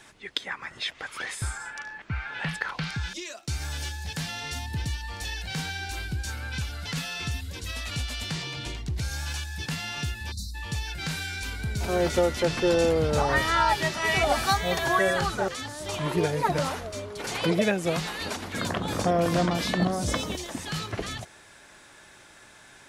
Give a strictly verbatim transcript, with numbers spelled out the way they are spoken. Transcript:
雪山に出発です。Let's go!はい、到着。雪だ、雪だ。雪だぞ。お邪魔します。